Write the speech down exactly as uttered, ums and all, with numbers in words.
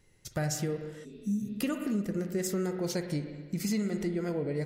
espacio. Y creo que el internet es una cosa que difícilmente yo me volvería